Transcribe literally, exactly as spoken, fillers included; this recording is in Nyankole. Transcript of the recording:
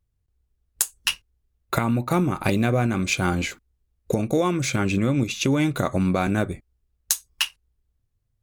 Kamukama aine abaana mushanju, kwonka owa mushanju niwe mwishiki wenka omu baana be.